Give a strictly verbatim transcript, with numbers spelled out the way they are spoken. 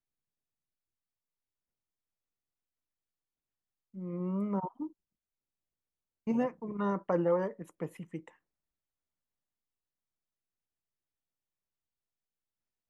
Mm, no, tiene una palabra específica.